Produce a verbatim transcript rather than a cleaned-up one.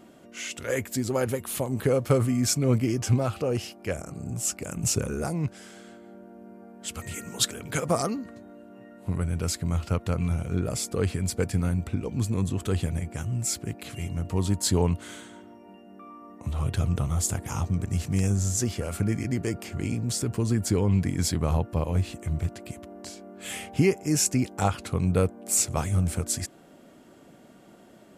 Streckt sie so weit weg vom Körper, wie es nur geht. Macht euch ganz, ganz lang. Spannt jeden Muskel im Körper an. Und wenn ihr das gemacht habt, dann lasst euch ins Bett hinein plumpsen und sucht euch eine ganz bequeme Position. Und heute am Donnerstagabend bin ich mir sicher, findet ihr die bequemste Position, die es überhaupt bei euch im Bett gibt. Hier ist die achthundertzweiundvierzig.